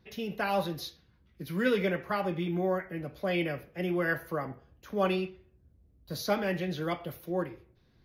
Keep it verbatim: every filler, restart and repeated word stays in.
fifteen thousandths, it's really going to probably be more in the plane of anywhere from twenty to some engines are up to forty.